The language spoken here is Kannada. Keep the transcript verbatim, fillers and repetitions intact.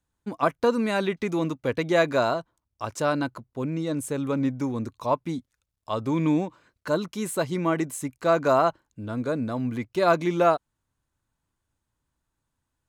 ನಮ್ ಅಟ್ಟದ್ ಮ್ಯಾಲಿಟ್ಟಿದ್ ಒಂದ್ ಪೆಟಗ್ಯಾಗ ಅಚಾನಕ್ ಪೊನ್ನಿಯಿನ್ ಸೆಲ್ವನ್ನಿದು ಒಂದ್ ಕಾಪಿ ಅದೂನೂ ಕಲ್ಕಿ ಸಹಿ ಮಾಡಿದ್ ಸಿಕ್ಕಾಗ ನಂಗ ನಂಬ್ಲಿಕ್ಕೇ ಆಗ್ಲಿಲ್ಲ.